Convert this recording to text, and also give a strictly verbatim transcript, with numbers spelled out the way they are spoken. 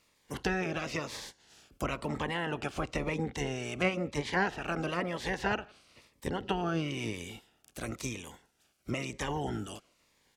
Ustedes, gracias por acompañar en lo que fue este veinte veinte ya, cerrando el año, César. Te noto hoy tranquilo, meditabundo.